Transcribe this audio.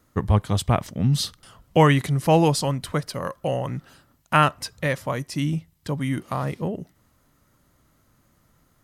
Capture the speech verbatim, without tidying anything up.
podcast platforms. Or you can follow us on Twitter on at F I T W I O.